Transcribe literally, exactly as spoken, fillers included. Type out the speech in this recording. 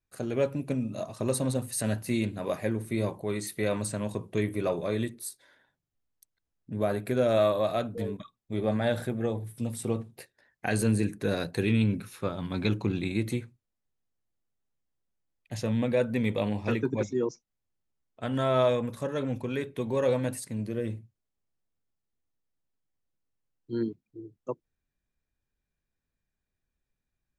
خلي بالك ممكن اخلصها مثلا في سنتين، ابقى حلو فيها وكويس فيها، مثلا واخد تويفل او ايلتس، وبعد كده اقدم بقى ويبقى معايا خبرة، وفي نفس الوقت عايز انزل ت- تريننج في مجال كليتي عشان ما اجي اقدم يبقى انت مؤهلي بتدرس كويس. ايه اصلا؟ انا متخرج من كلية تجارة جامعة اسكندرية. مم. مم. طب